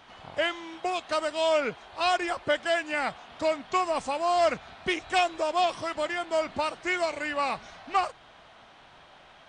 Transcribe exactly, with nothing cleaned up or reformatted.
en boca de gol, áreas pequeñas, con todo a favor, picando abajo y poniendo el partido arriba.